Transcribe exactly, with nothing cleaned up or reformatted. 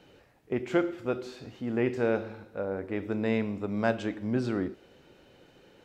A trip that he later uh, gave the name The Magic Misery.